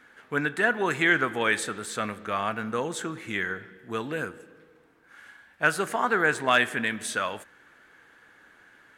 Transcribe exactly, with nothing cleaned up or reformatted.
When the dead will hear the voice of the Son of God, and those who hear will live. As the Father has life in himself,